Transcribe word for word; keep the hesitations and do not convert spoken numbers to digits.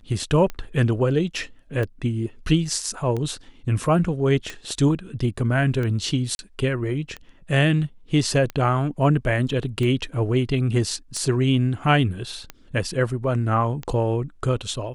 He stopped in the village at the priest's house, in front of which stood the commander-in-chief's carriage, and he sat down on the bench at the gate awaiting His Serene Highness, as everyone now called Kutuzov.